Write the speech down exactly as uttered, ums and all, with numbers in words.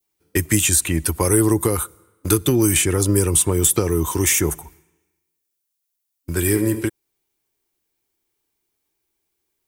эпические топоры в руках, да туловище размером с мою старую хрущевку. Древний